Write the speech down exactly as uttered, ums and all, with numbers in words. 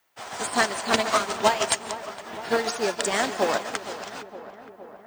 This time it's coming on white, courtesy of Danforth.